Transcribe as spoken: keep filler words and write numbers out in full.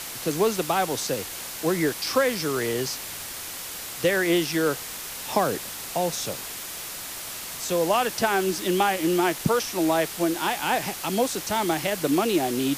Because what does the Bible say? Where your treasure is, there is your heart also. So a lot of times in my in my personal life, when I, I, I most of the time I had the money I need,